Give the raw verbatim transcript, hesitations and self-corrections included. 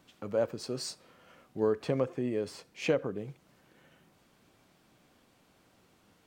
of Ephesus, where Timothy is shepherding.